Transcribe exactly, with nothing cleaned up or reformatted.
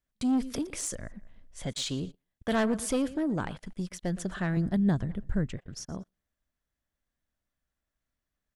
"Do you think, sir," said she, "that I would save my life at the expense of hiring another to perjure himself?"